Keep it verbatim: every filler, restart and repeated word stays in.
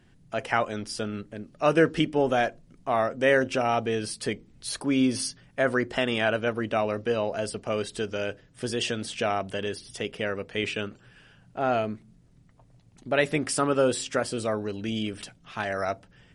accountants and, and other people that are their job is to squeeze every penny out of every dollar bill, as opposed to the physician's job that is to take care of a patient. Um, but I think some of those stresses are relieved higher up.